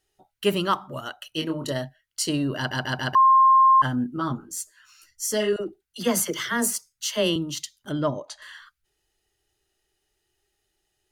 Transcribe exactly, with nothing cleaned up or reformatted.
giving up work in order to uh, uh, uh, um, mums. So yes, it has changed a lot.